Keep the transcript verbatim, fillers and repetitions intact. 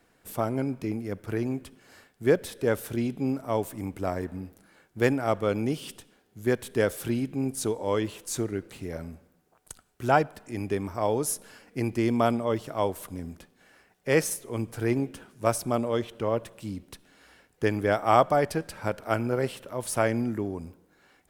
empfangen, den ihr bringt, wird der Frieden auf ihm bleiben. Wenn aber nicht, wird der Frieden zu euch zurückkehren. Bleibt in dem Haus, in dem man euch aufnimmt. Esst und trinkt, was man euch dort gibt. Denn wer arbeitet, hat Anrecht auf seinen Lohn.